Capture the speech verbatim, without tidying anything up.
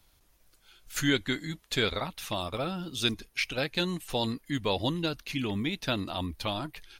Für geübte Radfahrer sind Strecken von über hundert Kilometern am Tag